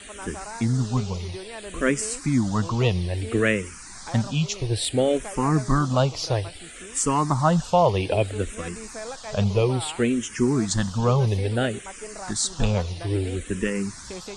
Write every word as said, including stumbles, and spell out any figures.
In the woodland, Christ's few were grim and grey, and each with a small, far bird-like sight saw the high folly of the fight, and though strange joys had grown in the night, despair grew with the day.